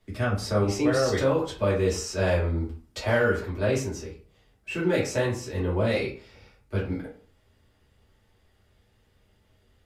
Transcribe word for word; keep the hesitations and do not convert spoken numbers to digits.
We can't. So he seems stoked by this um, terror of complacency. Should make sense in a way, but